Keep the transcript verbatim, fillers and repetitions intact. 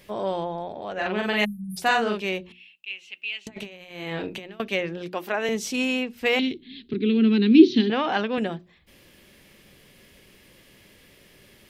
o de alguna manera del Estado que, que se piensa que, que no, que el cofrade en sí, fe, porque luego no van a misa, ¿no? Algunos.